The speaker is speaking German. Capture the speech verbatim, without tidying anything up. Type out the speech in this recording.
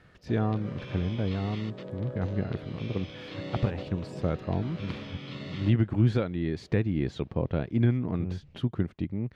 Jahren und Kalenderjahren. Wir haben hier einfach einen anderen Abrechnungszeitraum. Liebe Grüße an die Steady-SupporterInnen und mhm. zukünftigen.